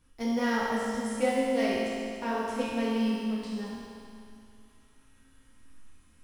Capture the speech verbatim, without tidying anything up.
And now, as it is getting late, I will take my leave for tonight.